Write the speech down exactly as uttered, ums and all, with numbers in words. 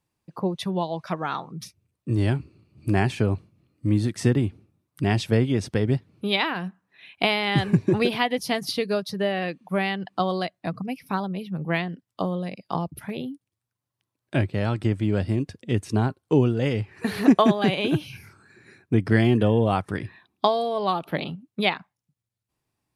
cool to walk around. Yeah. Nashville, Music City, Nash Vegas, baby. Yeah. And we had the chance to go to the Grand Ole... Como é que fala mesmo? Grand Ole Opry. Okay, I'll give you a hint. It's not Ole. Ole. The Grand Ole Opry. Ole Opry. Yeah.